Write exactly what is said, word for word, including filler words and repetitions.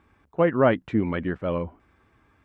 Quite right, too, my dear fellow.